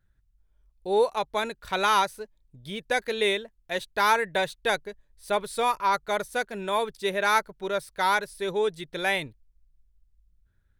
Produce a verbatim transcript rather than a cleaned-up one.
ओ अपन 'खलास' गीतक लेल स्टारडस्टक सबसँ आकर्षक नव चेहराक पुरस्कार सेहो जितलनि।